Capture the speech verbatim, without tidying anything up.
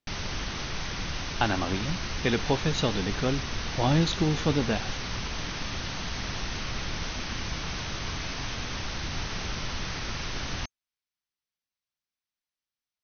Anna Maria est le professeur de l'école Choir School for the Deaf.